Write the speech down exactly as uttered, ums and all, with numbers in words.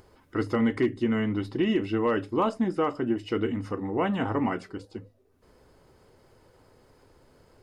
Представники кіноіндустрії вживають власних заходів щодо інформування громадськості.